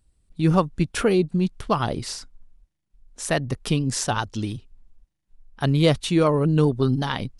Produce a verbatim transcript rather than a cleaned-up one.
"You have betrayed me twice," said the king sadly, "and yet you are a noble knight.